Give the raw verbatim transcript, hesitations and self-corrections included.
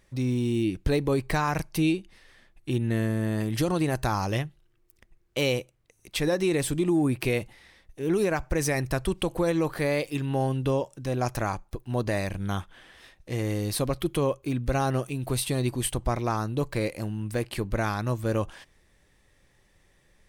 di Playboy Carti in eh, il giorno di Natale, e c'è da dire su di lui che lui rappresenta tutto quello che è il mondo della trap moderna, eh, soprattutto il brano in questione di cui sto parlando, che è un vecchio brano, ovvero